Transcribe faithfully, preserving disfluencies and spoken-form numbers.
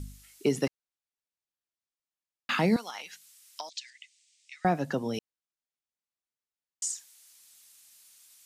is the entire life altered irrevocably.